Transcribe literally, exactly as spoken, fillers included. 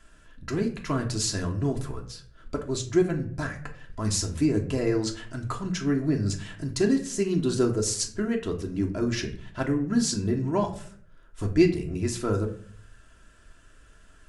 Drake tried to sail northwards, but was driven back by severe gales and contrary winds until it seemed as though the spirit of the new ocean had arisen in wrath, forbidding his further